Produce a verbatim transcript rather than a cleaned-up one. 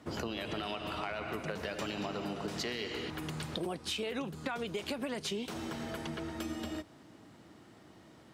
তুমি এখন আমার খারাপ রূপটা দেখোনি মাধব মুখুজ্জে? তোমার যে রূপটা আমি দেখে ফেলেছি